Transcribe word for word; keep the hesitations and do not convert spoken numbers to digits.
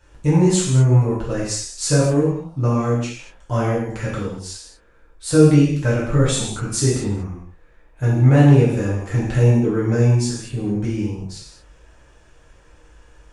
In this room were placed several large iron kettles, so deep that a person could sit in them, and many of them contained the remains of human beings.